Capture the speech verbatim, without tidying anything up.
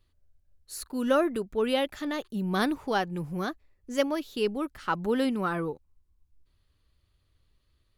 স্কুলৰ দুপৰীয়াৰ খানা ইমান সোৱাদ নোহোৱা যে মই সেইবোৰ খাবলৈ নোৱাৰোঁ।